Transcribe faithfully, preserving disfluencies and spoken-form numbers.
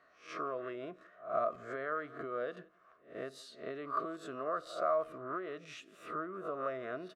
Shirley. Uh, very good. It's, it includes a north-south ridge through the land.